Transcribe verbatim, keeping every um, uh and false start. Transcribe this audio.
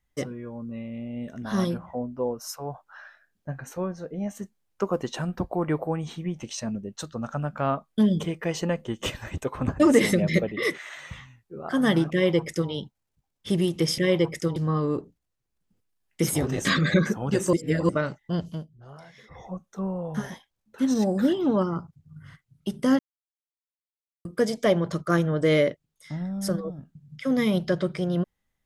ですよね。なるはい。ほど。そう。なんかそういう、円安とかってちゃんとこう旅行に響いてきちゃうので、ちょっとなかなかうん。警戒しなきゃいけないとこなんそうですよね、やっですね。ぱり。うわかー、なりダイレなるほど。クトに響いてし、ダイレクトに舞うですそうよね、多分。ですね。そうで旅行してるごすね。さん。うんうん。なるほど。はい。で確も、ウィーンかに。は、イタリア、物価自体も高いので、うーその、ん。去年行った時に